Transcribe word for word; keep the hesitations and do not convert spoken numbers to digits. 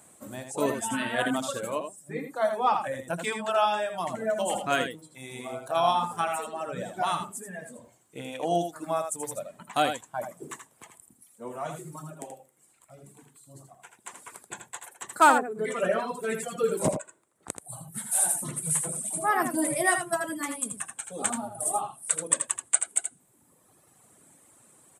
そうですね、やりましたよ。前回は、えー、竹村山本と、はいえー、川原丸山、えー、大熊坪坂で、はいはい、相手の真ん中を相手の坪坂川原君から山本から一番遠いところ川原君選ぶあれないんです。そうですね。そこで